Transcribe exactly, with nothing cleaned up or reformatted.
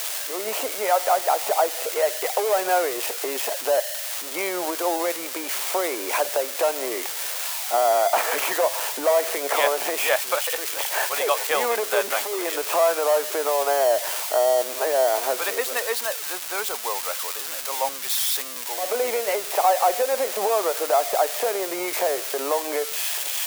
Well, you can, yeah, I, I, I, yeah, all I know is is that you would already be free had they done you. Uh, you got life in Coronation yeah, yeah, Street. When he got killed, you would have been free in the time that I've been on air. Um, yeah, but it, isn't it? Isn't it? There is a world record, isn't it? The longest single. I believe in it. I, I don't know if it's a world record. I, I certainly in the U K, it's the longest